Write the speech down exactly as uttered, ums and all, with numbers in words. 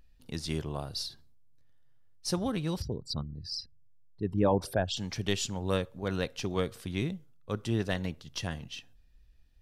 is utilised. So what are your thoughts on this? Did the old-fashioned traditional lecture work for you, or do they need to change?